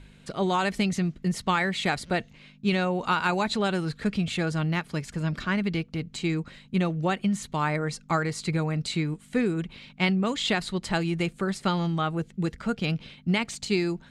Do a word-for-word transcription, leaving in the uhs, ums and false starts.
A lot of things in, inspire chefs, but you know, uh, I watch a lot of those cooking shows on Netflix because I'm kind of addicted to, you know, what inspires artists to go into food. And most chefs will tell you they first fell in love with with cooking next to